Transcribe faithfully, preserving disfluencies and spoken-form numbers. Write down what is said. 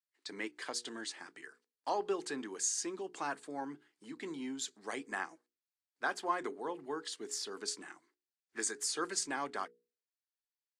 to make customers happier. All built into a single platform you can use right now. That's why the world works with ServiceNow. Visit service now dot com.